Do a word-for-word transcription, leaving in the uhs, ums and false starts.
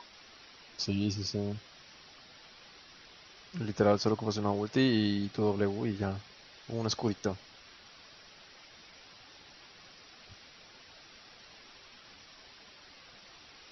Sí, sí, sí. Literal, solo ocupas una ulti y tu W y ya. Un escudito.